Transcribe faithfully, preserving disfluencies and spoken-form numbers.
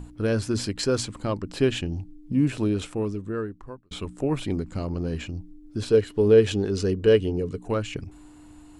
But as this excessive competition usually is for the very purpose of forcing the combination, this explanation is a begging of the question.